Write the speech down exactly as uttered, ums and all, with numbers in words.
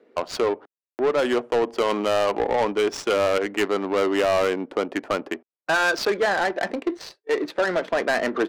So what are your thoughts on uh, on this, uh, given where we are in twenty twenty? Uh, so yeah, I, I think it's it's very much like that Emperor's